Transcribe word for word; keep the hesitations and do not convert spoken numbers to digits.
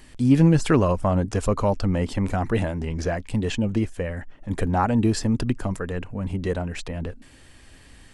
Even Mister Lowe found it difficult to make him comprehend the exact condition of the affair, and could not induce him to be comforted when he did understand it.